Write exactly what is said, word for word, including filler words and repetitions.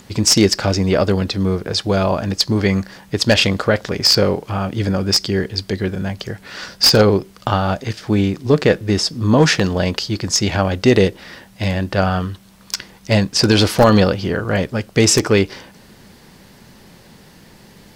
you can see it's causing the other one to move as well, and it's moving, it's meshing correctly, so uh, even though this gear is bigger than that gear. So uh, if we look at this motion link, you can see how I did it, and um, and so there's a formula here, right? Like basically